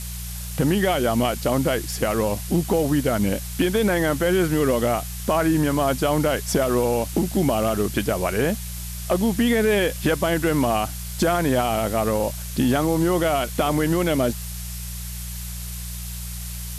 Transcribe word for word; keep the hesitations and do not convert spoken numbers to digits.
ဓမိကယာမကျောင်းတိုက်ဆရာတော်ဦးကောဝိဒနဲ့ပြင်သစ်နိုင်ငံပဲရစ်မြို့တော်ကပါရီမြန်မာကျောင်းတိုက်ဆရာတော်ဦးကုမာရတို့ဖြစ်ကြပါတယ်အခုပြီးခဲ့တဲ့ရက်ပိုင်းအတွင်းမှာကြားနေရတာကတော့ဒီရန်ကုန်မြို့ကတာမွေမြို့နယ်မှာ